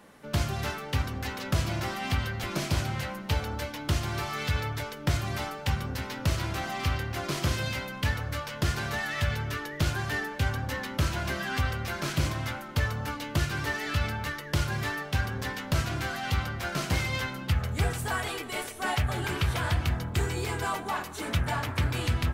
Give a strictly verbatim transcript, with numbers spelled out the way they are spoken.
You're starting this revolution. Do you know what you've done to me?